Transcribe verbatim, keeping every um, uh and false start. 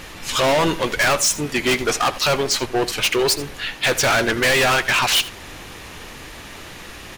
Frauen und Ärzten, die gegen das Abtreibungsverbot verstoßen, hätte eine mehrjährige Haft